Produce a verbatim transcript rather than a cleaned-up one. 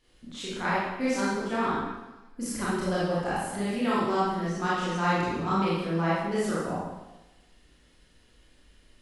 she cried. "Here's Uncle John, who's come to live with us, and if you don't love him as much as I do, I'll make your life miserable."